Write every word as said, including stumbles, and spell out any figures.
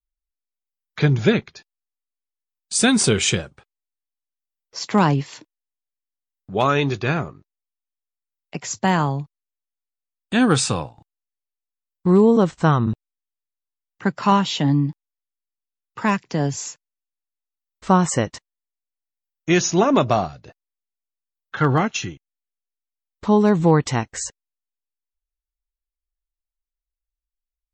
Convict. Censorship. Strife. Wind down. Expel. Aerosol. Rule of thumb. Precaution. Practice. Faucet. Islamabad. Karachi. Polar vortex.